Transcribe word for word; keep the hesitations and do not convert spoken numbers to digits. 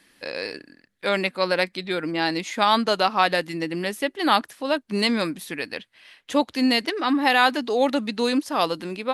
e, örnek olarak gidiyorum yani şu anda da hala dinledim. Led Zeppelin aktif olarak dinlemiyorum bir süredir. Çok dinledim ama herhalde de orada bir doyum sağladım gibi.